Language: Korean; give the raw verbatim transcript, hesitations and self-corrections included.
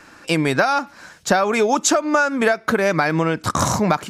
입니다. 자, 우리 오천만 미라클의 말문을 턱 막히